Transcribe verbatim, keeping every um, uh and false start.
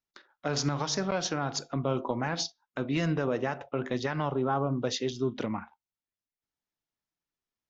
Els negocis relacionats amb el comerç havien davallat perquè ja no arribaven vaixells d'ultramar.